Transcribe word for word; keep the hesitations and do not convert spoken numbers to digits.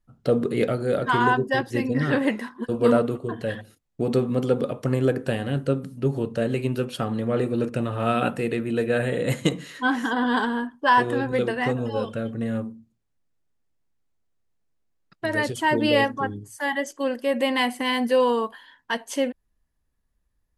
तब ये अगर हाँ, अकेले को आप जब भेज देते ना सिंगल बैठो तो तो। बड़ा दुख होता है। वो तो मतलब अपने लगता है ना तब दुख होता है, लेकिन जब सामने वाले को लगता है ना, हाँ तेरे भी लगा है हाँ हाँ हाँ, हाँ, तो साथ वो में बैठ मतलब रहा है कम हो तो। जाता है अपने आप। पर जैसे अच्छा स्कूल भी है, लाइफ बहुत थी। सारे स्कूल के दिन ऐसे हैं जो अच्छे